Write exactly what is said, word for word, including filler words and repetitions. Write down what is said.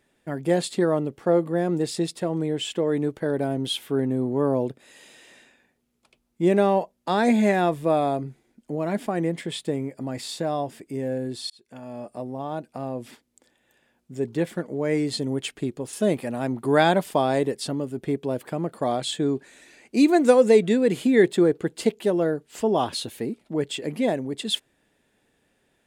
Our guest here on the program, this is Tell Me Your Story, New Paradigms for a New World. You know, I have, um, what I find interesting myself is uh, a lot of the different ways in which people think. And I'm gratified at some of the people I've come across who, even though they do adhere to a particular philosophy, which, again, which is